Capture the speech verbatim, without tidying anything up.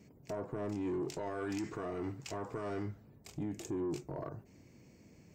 R prime U, R, U prime, R prime, U two, R.